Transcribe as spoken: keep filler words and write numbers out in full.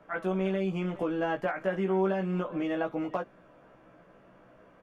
رجعتم إليهم قل لا تعتذروا لن نؤمن لكم قد